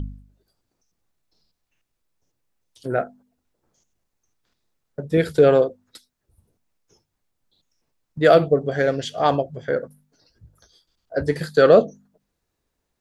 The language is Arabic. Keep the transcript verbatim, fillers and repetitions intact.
لا. دي اختيارات. دي أكبر بحيرة مش أعمق بحيرة. أديك اختيارات.